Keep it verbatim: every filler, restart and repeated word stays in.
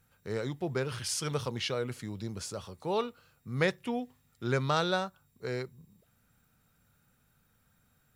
היו פה בערך עשרים וחמישה אלף יהודים בסך הכל, מתו למעלה,